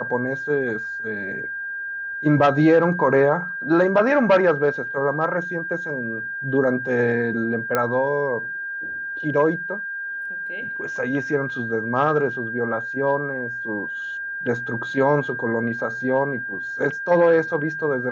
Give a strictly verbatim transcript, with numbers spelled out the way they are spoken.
japoneses eh, invadieron Corea. La invadieron varias veces, pero la más reciente es en, durante el emperador Hirohito. Okay. Pues ahí hicieron sus desmadres, sus violaciones, su destrucción, su colonización, y pues es todo eso visto desde